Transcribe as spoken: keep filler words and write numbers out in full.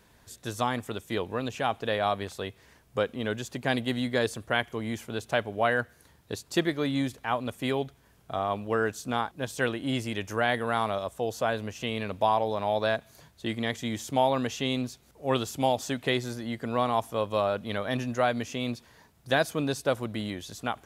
It's designed for the field. We're in the shop today, obviously, but you know, just to kind of give you guys some practical use for this type of wire, it's typically used out in the field um, where it's not necessarily easy to drag around a, a full-size machine and a bottle and all that. So you can actually use smaller machines or the small suitcases that you can run off of uh, you know, engine drive machines. That's when this stuff would be used. It's not